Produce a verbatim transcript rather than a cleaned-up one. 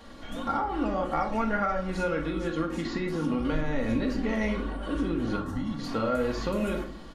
I don't know. I wonder how he's gonna do his rookie season, but man, in this game, this dude is a beast. Uh, as soon as